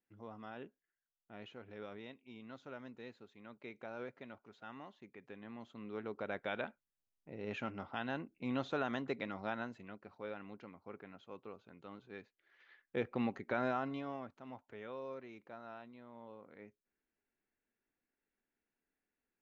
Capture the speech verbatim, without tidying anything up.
nos va mal, a ellos les va bien. Y no solamente eso, sino que cada vez que nos cruzamos y que tenemos un duelo cara a cara, eh, ellos nos ganan. Y no solamente que nos ganan, sino que juegan mucho mejor que nosotros. Entonces, es como que cada año estamos peor y cada año